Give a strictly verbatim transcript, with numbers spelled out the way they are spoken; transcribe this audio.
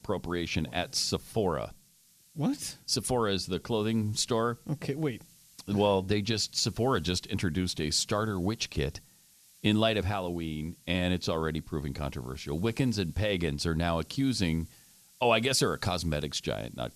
appropriation at Sephora. What? Sephora is the clothing store. Okay, wait. Well, they just Sephora just introduced a starter witch kit in light of Halloween, and it's already proving controversial. Wiccans and pagans are now accusing, oh, I guess they're a cosmetics giant, not